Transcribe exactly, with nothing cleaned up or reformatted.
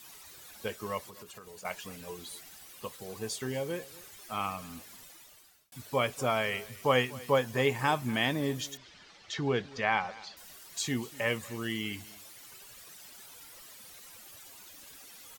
that grew up with the Turtles actually knows the full history of it. Um, but I, but but they have managed to adapt to every